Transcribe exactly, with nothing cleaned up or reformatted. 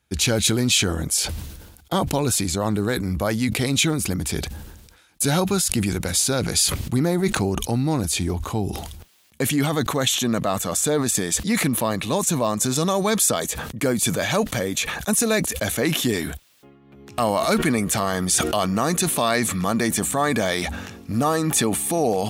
The Churchill Insurance. Our policies are underwritten by U K Insurance Limited. To help us give you the best service, we may record or monitor your call. If you have a question about our services, you can find lots of answers on our website. Go to the help page and select F A Q. Our opening times are nine to five Monday to Friday, nine till four